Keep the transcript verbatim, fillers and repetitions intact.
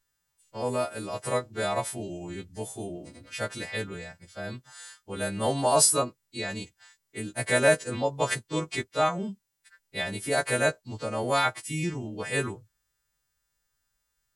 آه لأ، الأتراك بيعرفوا يطبخوا بشكل حلو يعني فاهم، ولإن هم أصلًا يعني الأكلات المطبخ التركي بتاعهم يعني فيه أكلات متنوعة كتير وحلوة.